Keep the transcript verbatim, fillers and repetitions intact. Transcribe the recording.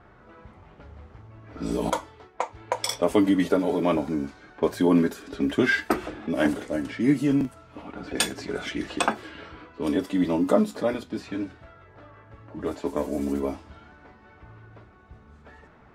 So. Davon gebe ich dann auch immer noch eine Portion mit zum Tisch in einem kleinen Schälchen. Oh, das wäre jetzt hier das Schälchen. So, und jetzt gebe ich noch ein ganz kleines bisschen Puderzucker oben rüber.